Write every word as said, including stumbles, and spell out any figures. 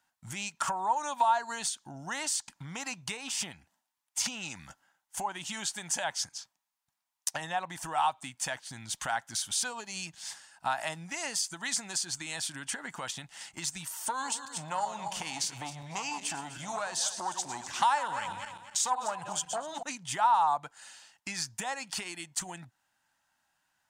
the coronavirus risk mitigation team for the Houston Texans. And that'll be throughout the Texans practice facility. Uh, and this, the reason this is the answer to a trivia question, is the first known case of a major U S sports league hiring someone whose only job is dedicated to